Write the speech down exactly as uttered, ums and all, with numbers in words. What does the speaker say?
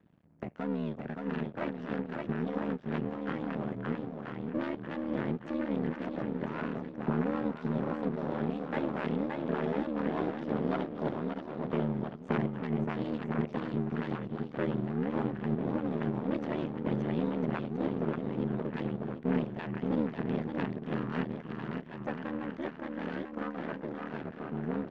แต่ก็มีแต่ก็มีก็เขียนก็เขียนเขียนไอ้หวยไอ้หวยนายพันหลานจีนที่เป็นว่าความร่างเขียวสวยไต้หวันไต้หวันร่างเขียวมากกว่าเป็นสายพันธุ์ที่สายพันธุ์ไทยไทยไม่ใช่ไม่ใช่ไม่ใช่ที่เหมือนในเมืองไทยในการที่การเรียนการศึกษาจากการบันทึกการเรียนการศึกษาของ